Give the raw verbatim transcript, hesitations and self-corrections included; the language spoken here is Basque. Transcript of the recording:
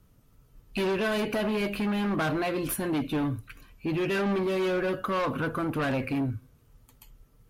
Hirurogeita bi ekimen barne biltzen ditu, hirurehun milioi euroko aurrekontuarekin.